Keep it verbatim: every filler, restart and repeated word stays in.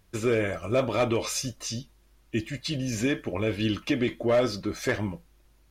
Air Labrador City est utilisé pour la ville québécoise de Fermont.